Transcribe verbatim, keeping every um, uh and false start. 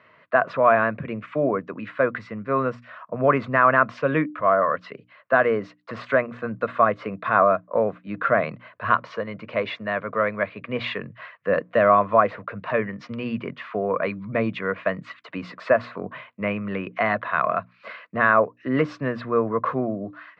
That's why I am putting forward that we focus in Vilnius on what is now an absolute priority, that is, to strengthen the fighting power of Ukraine, perhaps an indication there of a growing recognition that there are vital components needed for a major offensive to be successful, namely air power. Now, listeners will recall